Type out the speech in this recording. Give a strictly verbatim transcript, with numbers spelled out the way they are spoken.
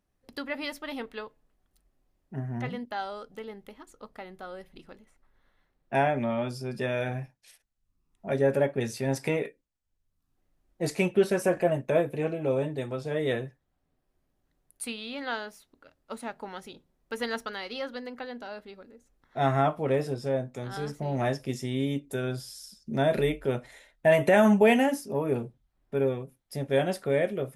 ¿Tú prefieres, por ejemplo, Ujú. calentado de lentejas o calentado de frijoles? Ah, no, eso ya, hay otra cuestión. Es que, es que incluso hasta el calentado de frijoles lo venden, ¿vos sabías? Sí, en las... O sea, ¿cómo así? Pues en las panaderías venden calentado de frijoles. Ajá, por eso, o sea, Ah, entonces como sí. más exquisitos, no es rico. Las lentejas son buenas, obvio, pero siempre van a escogerlo.